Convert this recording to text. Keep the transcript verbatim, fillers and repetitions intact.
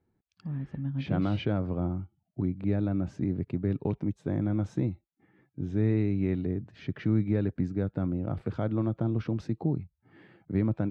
וואי, זה מרגש. שנה שעברה, הוא הגיע לנשיא וקיבל אות מצטיין הנשיא. זה ילד שכשהוא הגיע לפסגת אמיר, אף אחד לא נתן לו שום סיכוי. ואם אתה